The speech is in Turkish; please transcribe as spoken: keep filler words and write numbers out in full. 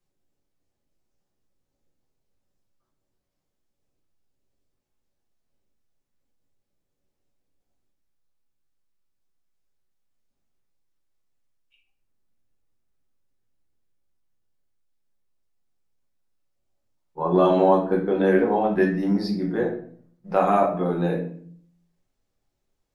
Vallahi muhakkak öneririm ama dediğimiz gibi daha böyle